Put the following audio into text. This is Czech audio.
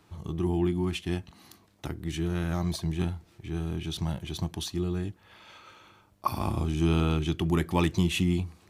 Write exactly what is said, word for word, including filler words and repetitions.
druhou ligu ještě, takže já myslím, že, že, že, jsme, že jsme posílili a že, že to bude kvalitnější